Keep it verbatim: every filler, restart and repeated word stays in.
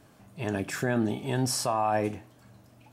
and I trim the inside